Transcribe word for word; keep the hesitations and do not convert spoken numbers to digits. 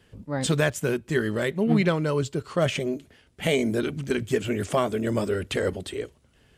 Right. So that's the theory, right? What mm-hmm. we don't know is the crushing pain that it, that it gives when your father and your mother are terrible to you.